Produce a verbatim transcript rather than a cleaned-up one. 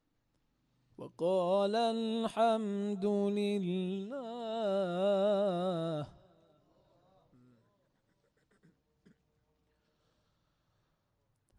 وقال الحمد لله